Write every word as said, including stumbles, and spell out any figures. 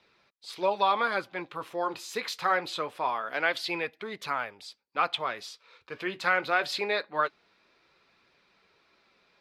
Slow Llama has been performed six times so far, and I've seen it three times, not twice. The three times I've seen it were at